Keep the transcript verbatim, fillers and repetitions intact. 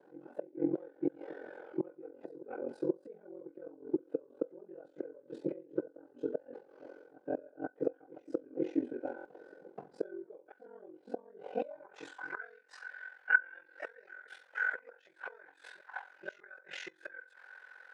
And I think we might be, might be okay with that one. So we'll see how well we go with those. But the one did I straight away, just engage the down to there, because uh, I have some issues with that. So we've got power on the side here, which is great. And everything looks pretty much enclosed. No real issues there at all.